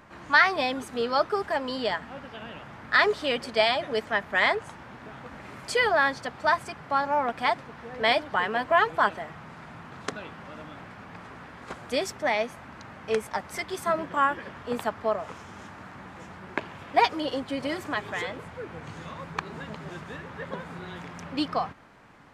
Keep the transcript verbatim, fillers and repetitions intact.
My name is Miwako Kamiya. I'm here today with my friends to launch the plastic bottle rocket made by my grandfather. This place is Atsukisamu Park in Sapporo. Let me introduce my friends. Riko.